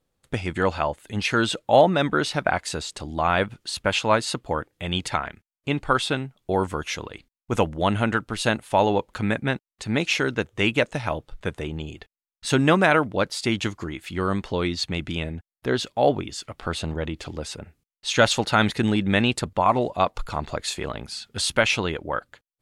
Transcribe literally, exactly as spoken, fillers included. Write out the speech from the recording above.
Behavioral Health ensures all members have access to live, specialized support anytime, in person or virtually, with a one hundred percent follow-up commitment to make sure that they get the help that they need. So no matter what stage of grief your employees may be in, there's always a person ready to listen. Stressful times can lead many to bottle up complex feelings, especially at work.